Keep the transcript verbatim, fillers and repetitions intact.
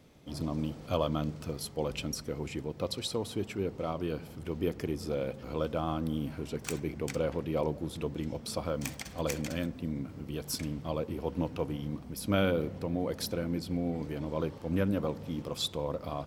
významný element společenského života, což se osvědčuje právě v době krize, hledání, řekl bych, dobrého dialogu s dobrým obsahem, ale nejen tím věcným, ale i hodnotovým. My jsme tomu extremismu věnovali poměrně velký prostor a